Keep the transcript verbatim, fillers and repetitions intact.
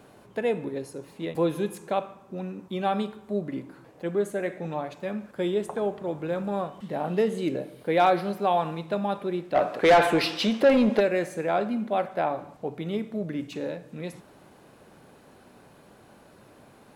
trebuie să fie văzuți ca un inamic public. Trebuie să recunoaștem că este o problemă de ani de zile, că ea a ajuns la o anumită maturitate, că ea suscită interes real din partea opiniei publice, nu este